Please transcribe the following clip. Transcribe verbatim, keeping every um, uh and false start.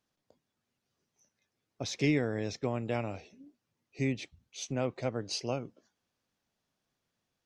A skier is going down a huge snow covered slope.